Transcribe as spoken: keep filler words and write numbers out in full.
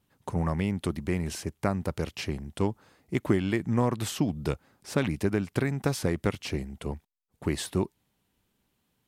con un aumento di ben il settanta per cento, e quelle nord-sud, salite del trentasei per cento. Questo